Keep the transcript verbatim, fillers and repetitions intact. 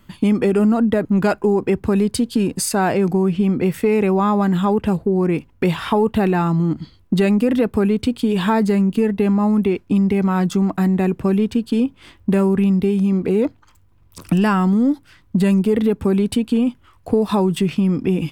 Himɓe ɗo nodda ngaɗoɓe politiki sa'ego himɓe feere wawan hauta hoore ɓe hauta laamu. Jangirde politiki ha jangirde maunde inde majum andal politiki, dawrinde himɓe, laamu, jangirde politiki ko hauju himɓe.